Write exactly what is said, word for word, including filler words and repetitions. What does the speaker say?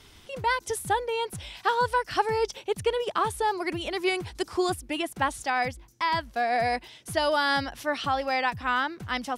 Back to Sundance, all of our coverage. It's gonna be awesome. We're gonna be interviewing the coolest, biggest, best stars ever. So um, for Hollywear dot com, I'm Chelsea.